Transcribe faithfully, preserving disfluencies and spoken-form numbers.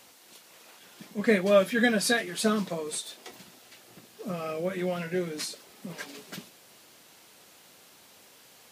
Okay, well, if you're going to set your sound post, uh, what you want to do is um,